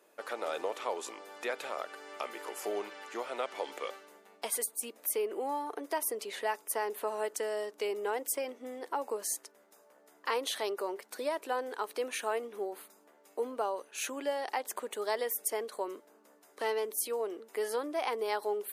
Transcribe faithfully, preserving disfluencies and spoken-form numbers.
Kanal Nordhausen. Der Tag. Am Mikrofon Johanna Pompe. Es ist siebzehn Uhr und das sind die Schlagzeilen für heute, den neunzehnten August. Einschränkung Triathlon auf dem Scheunenhof. Umbau Schule als kulturelles Zentrum. Prävention gesunde Ernährung